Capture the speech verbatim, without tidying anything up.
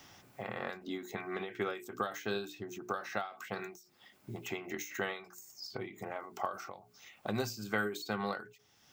and you can manipulate the brushes. Here's your brush options. You can change your strength, so you can have a partial. And this is very similar